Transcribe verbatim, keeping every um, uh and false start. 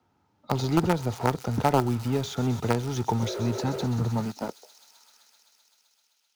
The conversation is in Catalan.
Els llibres de Ford encara avui dia són impresos i comercialitzats amb normalitat.